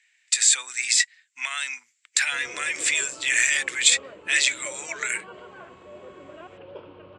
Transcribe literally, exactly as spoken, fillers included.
to sow these mind time minefields in your head, which, as you grow older,